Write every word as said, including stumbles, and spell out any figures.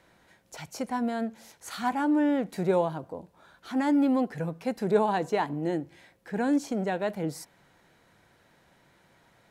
자칫하면 사람을 두려워하고 하나님은 그렇게 두려워하지 않는 그런 신자가 될 수